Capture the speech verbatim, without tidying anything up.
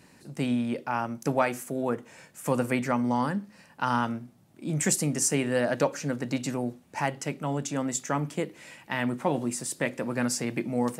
the, um, the way forward for the V-Drum line. Um, Interesting to see the adoption of the digital pad technology on this drum kit, and we probably suspect that we're going to see a bit more of that